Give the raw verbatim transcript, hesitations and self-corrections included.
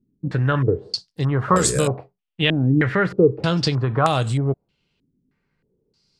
the numbers. In your first oh, yeah. book, yeah, in your first book, Counting to God, you